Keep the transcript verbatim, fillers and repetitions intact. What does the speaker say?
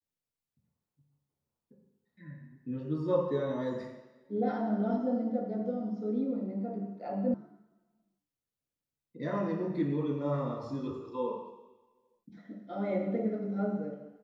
مش بالظبط يعني، عادي. لا انا ملاحظه ان انت بجد عنصري وان انت بتقدم. يعني ممكن نقول انها صيغة هزار. اه يعني انت كده بتهزر.